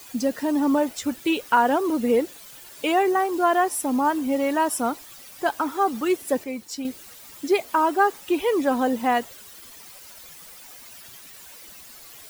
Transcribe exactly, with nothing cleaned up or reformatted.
जखन हमर छुट्टी आरम्भ भेल एयरलाइन द्वारा सामान हेरयलासँ तऽ अहाँ बुझि सकैत छी जे आगाँ केहन रहल हैत।